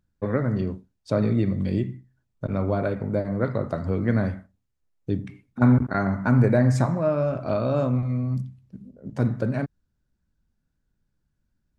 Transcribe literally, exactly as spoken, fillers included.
còn rất là nhiều so với những gì mình nghĩ, nên là qua đây cũng đang rất là tận hưởng cái này. Thì anh à, anh thì đang sống ở ở um, tỉnh tỉnh An